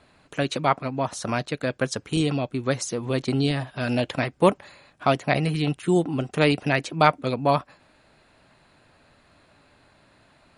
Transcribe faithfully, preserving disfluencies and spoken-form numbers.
ផ្លូវច្បាប់របស់សមាជិកព្រឹទ្ធសភាមកពី West Virginia នៅថ្ងៃពុធហើយថ្ងៃនេះយើងជួបមន្ត្រីផ្នែកច្បាប់របស់